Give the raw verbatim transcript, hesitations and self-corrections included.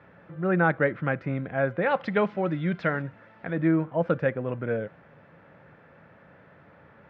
Really not great for my team as they opt to go for the U-turn, and they do also take a little bit of